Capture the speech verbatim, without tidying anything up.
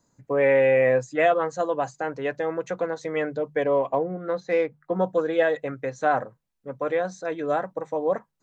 Pues ya he avanzado bastante, ya tengo mucho conocimiento, pero aún no sé cómo podría empezar. ¿Me podrías ayudar, por favor?